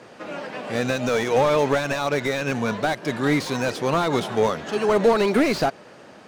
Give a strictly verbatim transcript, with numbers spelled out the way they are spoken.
And then the oil ran out again and went back to Greece, and that's when I was born. So you were born in Greece?